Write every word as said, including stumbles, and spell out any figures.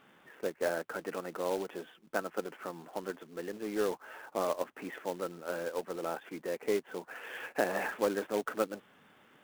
It's like uh, County Donegal, which has benefited from hundreds of millions of euro uh, of peace funding uh, over the last few decades. So uh, while there's no commitment